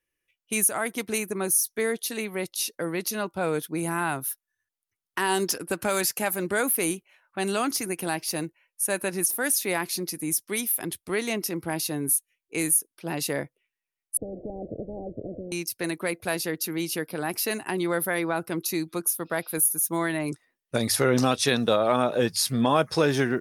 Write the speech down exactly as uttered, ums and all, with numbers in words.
He's arguably the most spiritually rich original poet we have. And the poet Kevin Brophy, when launching the collection, said that his first reaction to these brief and brilliant impressions is pleasure. So it has indeed been a great pleasure to read your collection, and you are very welcome to Books for Breakfast this morning. Thanks very much, Enda. Uh, it's my pleasure